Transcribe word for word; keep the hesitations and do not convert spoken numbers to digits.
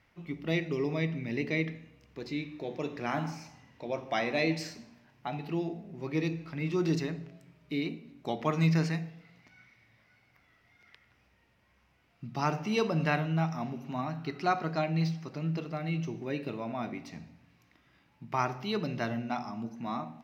ક્યુપ્રાઇટ, dolomite, મેલેકાઇટ, પછી copper Glance, copper પાયરાઇટ્સ, આ મિત્રો વગેરે ખનિજો જે છે એ કોપરની થશે. ભારતીય બંધારણના આમુખમાં કેટલા પ્રકારની સ્વતંત્રતાની જોગવાઈ કરવામાં આવી છે? ભારતીય બંધારણના આમુખમાં